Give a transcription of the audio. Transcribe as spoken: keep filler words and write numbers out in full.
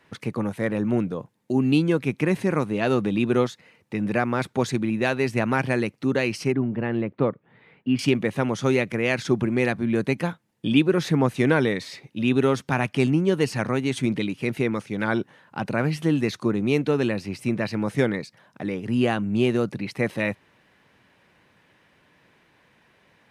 que conocer el mundo. Un niño que crece rodeado de libros tendrá más posibilidades de amar la lectura y ser un gran lector. ¿Y si empezamos hoy a crear su primera biblioteca? Libros emocionales, libros para que el niño desarrolle su inteligencia emocional a través del descubrimiento de las distintas emociones, alegría, miedo, tristeza, etcétera.